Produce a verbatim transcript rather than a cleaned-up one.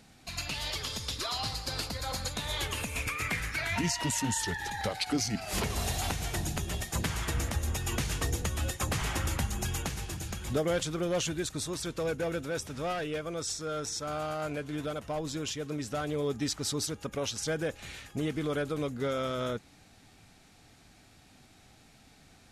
Diskosusret tačka zip. Dobro večer, dobrodošli u Disko susret, ovo je Beograd dvesta dva i evo nas sa nedelju dana pauze još jednom izdanju Disko susreta. Prošle srede nije bilo redovnog